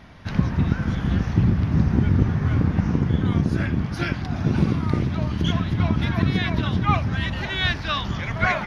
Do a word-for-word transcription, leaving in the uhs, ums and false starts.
Get to the end zone. Get to the end zone. Get him back.